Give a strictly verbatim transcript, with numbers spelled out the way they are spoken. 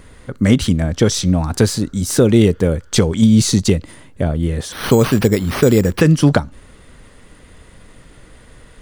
媒体呢就形容啊，这是以色列的九一一事件，呃，也说是这个以色列的珍珠港。